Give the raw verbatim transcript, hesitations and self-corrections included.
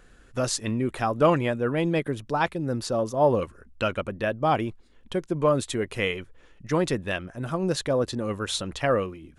Thus, in New Caledonia, the Rainmakers blackened themselves all over, dug up a dead body, took the bones to a cave, jointed them, and hung the skeleton over some taro leaves.